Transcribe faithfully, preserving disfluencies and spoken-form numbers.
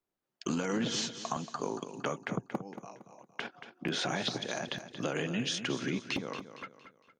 Larry's uncle, Doctor Paul Alport, decides that Larry needs to be cured.